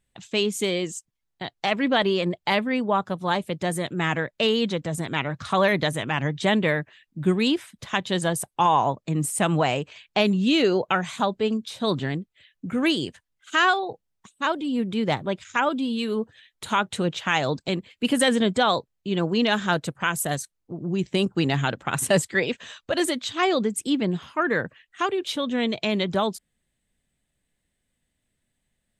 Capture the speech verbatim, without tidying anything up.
faces everybody in every walk of life. It doesn't matter age, it doesn't matter color, it doesn't matter gender. Grief touches us all in some way. And you are helping children grieve. How how do you do that? Like, how do you talk to a child? And because as an adult, you know, we know how to process, we think we know how to process grief, but as a child, it's even harder. How do children and adults